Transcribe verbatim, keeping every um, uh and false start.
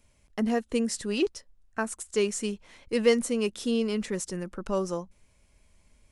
"And have things to eat?" asked Stacy, evincing a keen interest in the proposal.